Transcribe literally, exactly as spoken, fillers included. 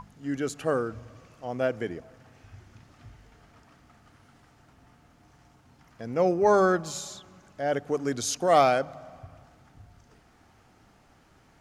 you just heard on that video. And no words adequately describe